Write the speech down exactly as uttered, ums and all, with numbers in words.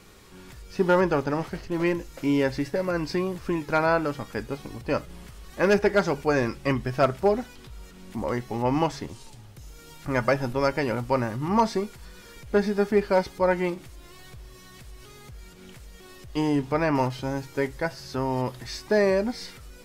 Simplemente lo tenemos que escribir y el sistema en sí filtrará los objetos en cuestión. En este caso pueden empezar por, como veis pongo Mosi, me aparece todo aquello que pone Mosi, pero si te fijas por aquí y ponemos en este caso stairs,